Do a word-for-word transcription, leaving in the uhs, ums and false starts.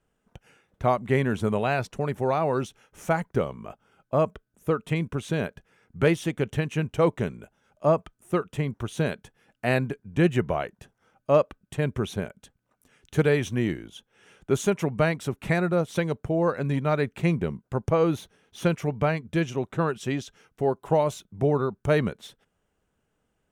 Top gainers in the last twenty-four hours, Factom, up thirteen percent. Basic Attention Token, up thirteen percent. And Digibyte, up ten percent. Today's news. The central banks of Canada, Singapore, and the United Kingdom propose central bank digital currencies for cross-border payments.